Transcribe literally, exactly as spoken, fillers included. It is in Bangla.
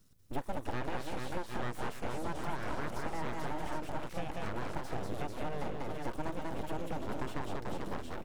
যখন গ্রামের শিশু ক্লাসে শুধুমাত্র আমার ছেলে আচরণ সম্পর্কে আমার কাছে অভিযোগ করলেন, তখন আমি প্রচন্ড হতাশার সাথে বসে